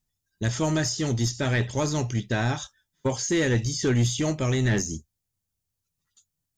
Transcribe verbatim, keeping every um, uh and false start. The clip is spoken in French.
La formation disparaît trois ans plus tard, forcée à la dissolution par les nazis.